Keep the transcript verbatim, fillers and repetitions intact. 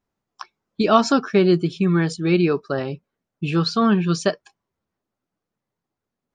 He also created the humorous radio play "Joson Josette".